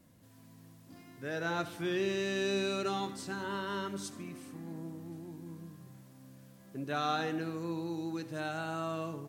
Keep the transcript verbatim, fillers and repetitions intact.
that I felt oft times before, and I know without